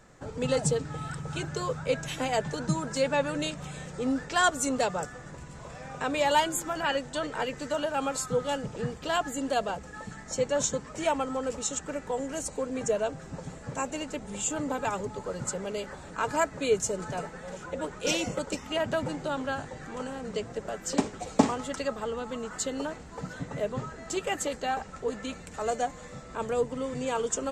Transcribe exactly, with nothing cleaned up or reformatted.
মিলেছেন, কিন্তু এটা এত দূর যেভাবে উনি ইনকলাব জিন্দাবাদ, আমি অ্যালায়েন্স মানে আরেকজন আরেকটি দলের আমার স্লোগান ইনকলাব জিন্দাবাদ, সেটা সত্যি আমার মনে বিশেষ করে কংগ্রেস কর্মী যারা তাদের এটা ভীষণভাবে আহত করেছে, মানে আঘাত পেয়েছেন তারা, এবং এই প্রতিক্রিয়াটাও কিন্তু আমরা মনে হয় দেখতে পাচ্ছি মানুষ এটাকে ভালোভাবে নিচ্ছেন না। এবং ঠিক আছে, এটা ওই দিক আলাদা, আমরা ওগুলো নিয়ে আলোচনা